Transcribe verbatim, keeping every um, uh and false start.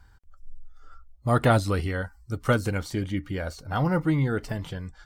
Mark Azoulay here, the president of Seal G P S, and I want to bring your attention